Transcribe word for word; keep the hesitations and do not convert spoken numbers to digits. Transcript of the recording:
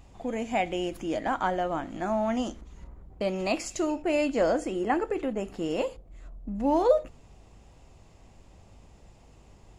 කුරේ හැඩේ තියලා අලවන්න ඕනි. Then next two pages ඊළඟ පිටු දෙකේ wool